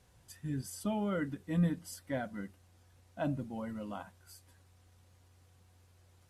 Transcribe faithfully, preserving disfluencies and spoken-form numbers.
"'Tis sword in its scabbard," and the boy relaxed.